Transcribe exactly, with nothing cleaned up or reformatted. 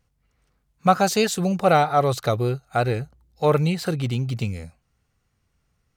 माखासे सुबुंफोरा आरज गाबो आरो अरनि सोरगिदिं गिदिङो।